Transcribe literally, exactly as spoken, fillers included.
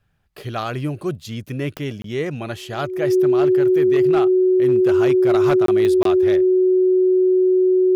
کھلاڑیوں کو جیتنے کے لیے منشیات کا استعمال کرتے دیکھنا انتہائی کراہت آمیز بات ہے۔